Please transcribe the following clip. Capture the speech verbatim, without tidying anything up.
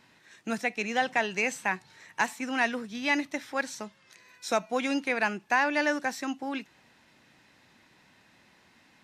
Nuestra querida alcaldesa ha sido una luz guía en este esfuerzo, su apoyo inquebrantable a la educación pública.